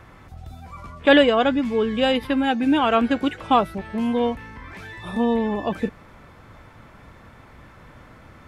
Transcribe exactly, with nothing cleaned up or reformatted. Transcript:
चलो यार, अभी बोल दिया इसे मैं, अभी मैं आराम से कुछ खा सकूंगा। हाँ आखिर